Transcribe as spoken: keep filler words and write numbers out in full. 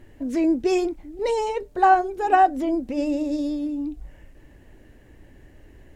Jinping, ni plan ra Jinping.